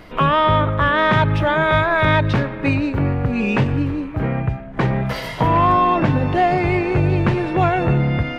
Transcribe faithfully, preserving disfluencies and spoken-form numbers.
All I tried to be, all in a day's work.